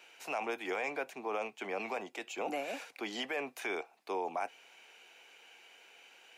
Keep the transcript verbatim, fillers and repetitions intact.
그래서 아무래도 여행 같은 거랑 좀 연관이 있겠죠. 네. 또 이벤트, 또 맛